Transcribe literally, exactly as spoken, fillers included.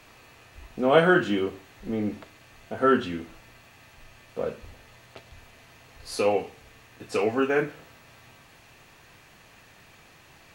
No, I heard you. I mean, I heard you. But... So, it's over then?